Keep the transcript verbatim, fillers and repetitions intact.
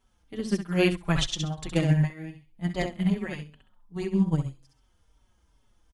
It is a grave question altogether, Mary, and at any rate we will wait.